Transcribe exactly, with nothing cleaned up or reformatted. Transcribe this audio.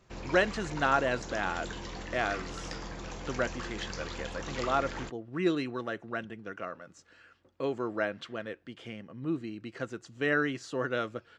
Rent is not as bad as the reputation that it gets. I think a lot of people really were like rending their garments over Rent when it became a movie, because it's very sort of